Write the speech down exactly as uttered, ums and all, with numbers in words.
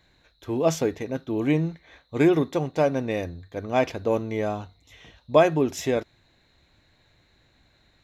thu a soi thena turin ril ru chong chai na nen kan ngai thladon nia Bible share